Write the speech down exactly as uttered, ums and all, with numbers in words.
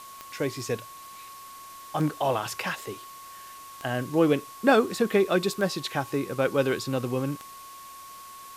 Tracy said, I'm, I'll ask Kathy. And Roy went, no, it's okay. I just messaged Kathy about whether it's another woman.